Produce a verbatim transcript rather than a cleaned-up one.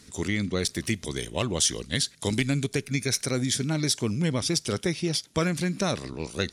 recurriendo a este tipo de evaluaciones, combinando técnicas tradicionales con nuevas estrategias para enfrentar los retos